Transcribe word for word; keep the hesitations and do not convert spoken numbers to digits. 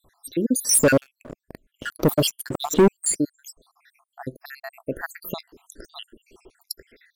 So, professional